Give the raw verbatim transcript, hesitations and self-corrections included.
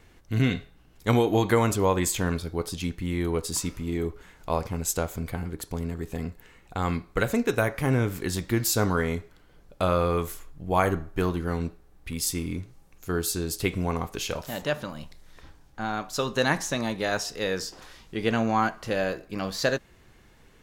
Mm-hmm. And we'll we'll go into all these terms, like what's a G P U, what's a C P U, all that kind of stuff, and kind of explain everything. Um, but I think that that kind of is a good summary of why to build your own P C versus taking one off the shelf. Yeah, definitely. Uh, so the next thing, I guess, is you're going to want to, you know, set it